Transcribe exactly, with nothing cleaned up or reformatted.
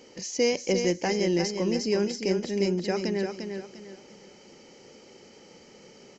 C. Es detallen les comissions que entren en joc en el